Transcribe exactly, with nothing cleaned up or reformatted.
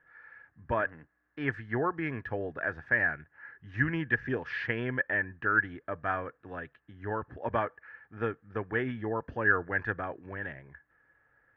But mm-hmm. if you're being told as a fan, you need to feel shame and dirty about like your about the the way your player went about winning,